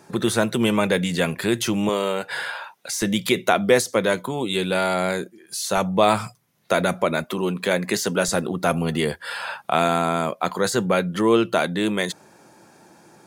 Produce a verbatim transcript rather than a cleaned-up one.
Putusan tu memang dah dijangka, cuma sedikit tak best pada aku ialah Sabah tak dapat nak turunkan kesebelasan utama dia. Uh, aku rasa Badrul tak ada match